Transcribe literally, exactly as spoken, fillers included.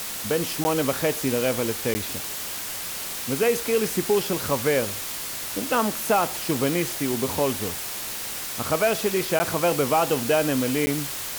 בין שמונה וחצי לרבע לתשע. וזה הזכיר לי סיפור של חבר, אדם קצת שוביניסטי ובכל זאת. החבר שלי שהיה חבר בוועד עובדי הנמלים,